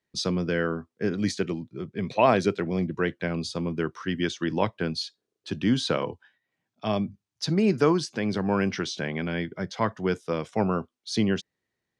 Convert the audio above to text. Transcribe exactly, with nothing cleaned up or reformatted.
some of their, at least it implies that they're willing to break down some of their previous reluctance to do so. Um, to me, those things are more interesting. And I, I talked with a former senior